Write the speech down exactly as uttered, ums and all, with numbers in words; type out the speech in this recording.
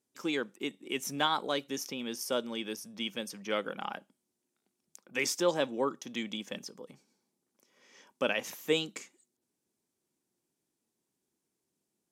clear, it, it's not like this team is suddenly this defensive juggernaut. They still have work to do defensively. But I think